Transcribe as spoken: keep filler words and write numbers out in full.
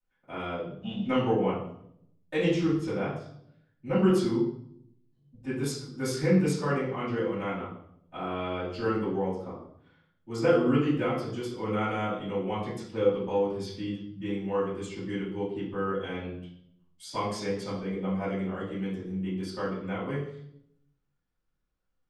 Uh, Mm. Number one, any truth to that? Number two, did this this him discarding Andre Onana uh, during the World Cup, was that really down to just Onana, you know, wanting to play out the ball with his feet, being more of a distributive goalkeeper, and Song saying something and them having an argument and him being discarded in that way?